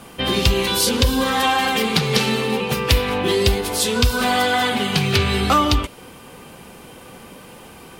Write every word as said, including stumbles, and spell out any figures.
We live to honor you. We live to honor you. Oh.